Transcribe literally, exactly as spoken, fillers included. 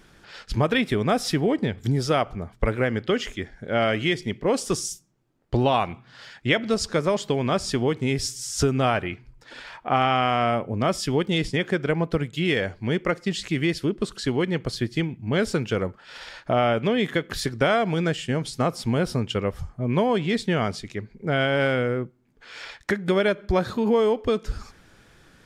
Смотрите, у нас сегодня внезапно в программе «Точки» э, есть не просто план. Я бы даже сказал, что у нас сегодня есть сценарий. А у нас сегодня есть некая драматургия. Мы практически весь выпуск сегодня посвятим мессенджерам. А, ну и, как всегда, мы начнем с нацмессенджеров. Но есть нюансики. А, как говорят, плохой опыт